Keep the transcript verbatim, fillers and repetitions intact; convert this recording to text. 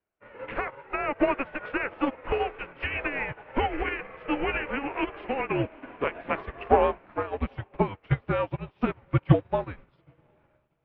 Now for the success of Golden Genie, who wins the William Hill Oaks Final. That classic from Crowd the Superb two thousand seven for John Mullins.